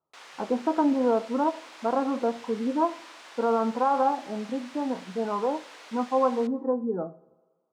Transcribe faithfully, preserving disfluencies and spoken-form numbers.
Aquesta candidatura va resultar escollida, però d'entrada Enric Genover no fou elegit regidor.